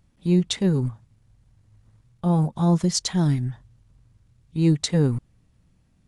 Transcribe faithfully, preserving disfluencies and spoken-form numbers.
You too. Oh, all this time. You too.